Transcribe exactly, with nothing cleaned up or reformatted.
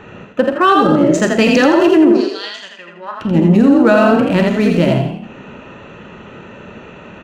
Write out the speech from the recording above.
The problem is that they don't even realize that they're walking a new road every day.